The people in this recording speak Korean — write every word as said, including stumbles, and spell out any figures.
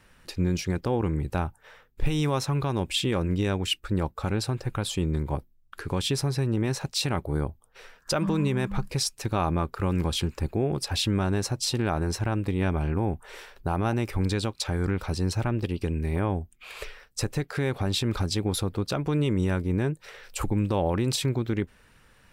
듣는 중에 떠오릅니다. 페이와 상관없이 연기하고 싶은 역할을 선택할 수 있는 것. 그것이 선생님의 사치라고요. 짬부님의 아... 팟캐스트가 아마 그런 것일 테고 자신만의 사치를 아는 사람들이야말로 나만의 경제적 자유를 가진 사람들이겠네요. 재테크에 관심 가지고서도 짬부님 이야기는 조금 더 어린 친구들이